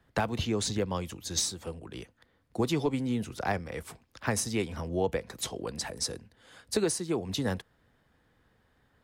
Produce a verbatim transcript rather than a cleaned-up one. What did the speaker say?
W T O 世界贸易组织四分五裂，国际货币基金组织 I M F 和世界银行 World Bank 丑闻缠身。这个世界我们竟然